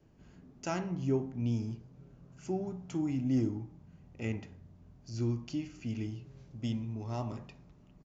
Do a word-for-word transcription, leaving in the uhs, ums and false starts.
Tan Yeok Nee Foo Tui Liew and Zulkifli Bin Mohamed